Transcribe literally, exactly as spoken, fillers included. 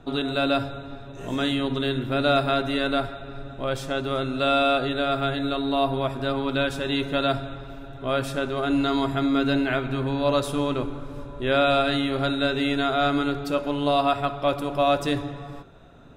مضل له ومن يضلل فلا هادي له، وأشهد أن لا إله إلا الله وحده لا شريك له، وأشهد أن محمدًا عبده ورسوله. يا أيها الذين آمنوا اتقوا الله حق تقاته